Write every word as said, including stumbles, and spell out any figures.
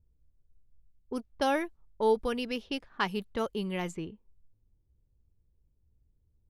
উত্তৰ ঔপনিৱেশিক সাহিত্য ইংৰাজী